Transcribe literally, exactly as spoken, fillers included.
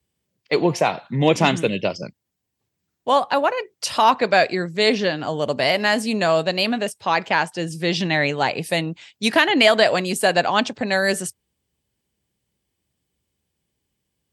it works out more times mm-hmm. than it doesn't. Well, I want to talk about your vision a little bit. And as you know, the name of this podcast is Visionary Life. And you kind of nailed it when you said that entrepreneurs,